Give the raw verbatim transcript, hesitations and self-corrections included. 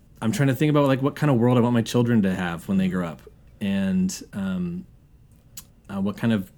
I'm trying to think about like what kind of world I want my children to have when they grow up, and um, uh, what kind of